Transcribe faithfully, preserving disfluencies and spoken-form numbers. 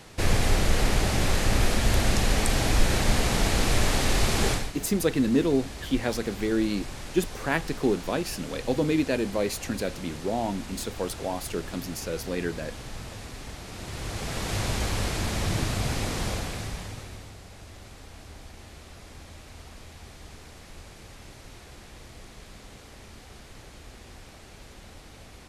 It seems like in the middle, he has like a very just practical advice in a way. Although maybe that advice turns out to be wrong insofar as Gloucester comes and says later that